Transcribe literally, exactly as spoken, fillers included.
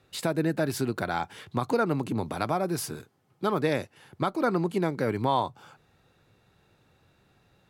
下で寝たりするから枕の向きもバラバラです。なので枕の向きなんかよりも